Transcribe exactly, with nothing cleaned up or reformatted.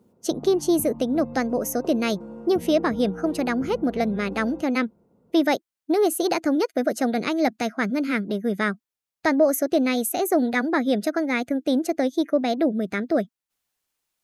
Trịnh Kim Chi dự tính nộp toàn bộ số tiền này, nhưng phía bảo hiểm không cho đóng hết một lần mà đóng theo năm. Vì vậy, nữ nghệ sĩ đã thống nhất với vợ chồng đàn anh lập tài khoản ngân hàng để gửi vào. Toàn bộ số tiền này sẽ dùng đóng bảo hiểm cho con gái thương tín cho tới khi cô bé đủ mười tám tuổi.